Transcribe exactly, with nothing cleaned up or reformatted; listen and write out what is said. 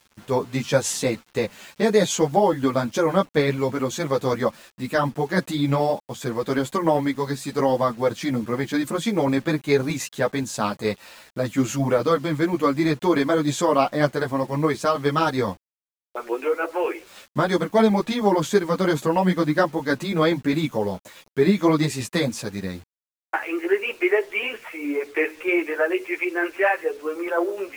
diciassette. E adesso voglio lanciare un appello per l'osservatorio di Campocatino, osservatorio astronomico che si trova a Guarcino in provincia di Frosinone, perché rischia, pensate, la chiusura. Do il benvenuto al direttore Mario Di Sora, è al telefono con noi. Salve Mario. Ma buongiorno a voi. Mario, per quale motivo l'osservatorio astronomico di Campocatino è in pericolo? Pericolo di esistenza, direi. Ah, incredibile a dirsi, perché nella legge finanziaria duemilaundici